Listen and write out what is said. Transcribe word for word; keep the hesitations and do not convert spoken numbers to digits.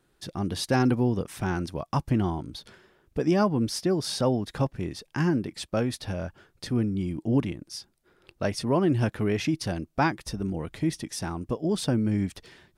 It's understandable that fans were up in arms, but the album still sold copies and exposed her to a new audience. Later on in her career, she turned back to the more acoustic sound, but also moved